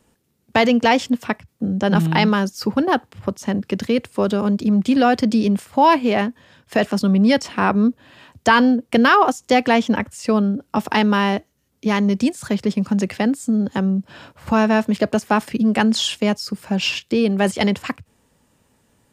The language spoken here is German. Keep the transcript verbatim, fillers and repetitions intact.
bei den gleichen Fakten dann mhm. auf einmal zu hundert Prozent gedreht wurde und ihm die Leute, die ihn vorher für etwas nominiert haben, dann genau aus der gleichen Aktion auf einmal ja eine dienstrechtlichen Konsequenzen ähm, vorwerfen. Ich glaube, das war für ihn ganz schwer zu verstehen, weil sich an den Fakten